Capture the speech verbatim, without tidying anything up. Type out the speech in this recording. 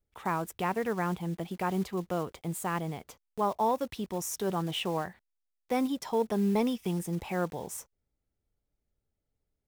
Crowds gathered around him, but he got into a boat and sat in it, while all the people stood on the shore. Then he told them many things in parables.